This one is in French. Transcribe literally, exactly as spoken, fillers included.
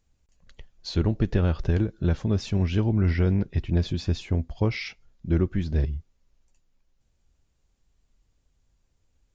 Selon Peter Hertel, la Fondation Jérôme Lejeune est une association proche de l'Opus Dei.